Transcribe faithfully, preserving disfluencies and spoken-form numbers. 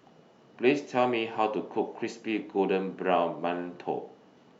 Please Tell Me How to Cook Crispy Golden Brown mantou